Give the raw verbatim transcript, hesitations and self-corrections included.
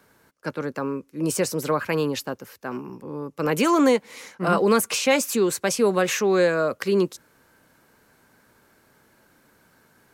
которые там Министерством здравоохранения Штатов там понаделаны. Mm-hmm. У нас, к счастью, спасибо большое клинике